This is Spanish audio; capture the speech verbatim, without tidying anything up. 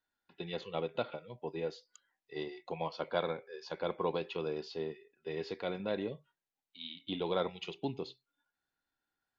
tenías una ventaja, ¿no? Podías eh, como sacar, eh, sacar provecho de ese, de ese calendario y, y lograr muchos puntos.